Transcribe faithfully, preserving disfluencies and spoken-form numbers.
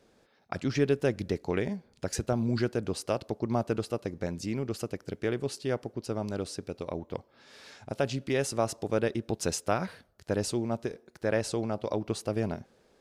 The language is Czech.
Ať už jedete kdekoliv, tak se tam můžete dostat, pokud máte dostatek benzínu, dostatek trpělivosti a pokud se vám nerozsype to auto. A ta G P S vás povede i po cestách, které jsou na, ty, které jsou na to auto stavěné.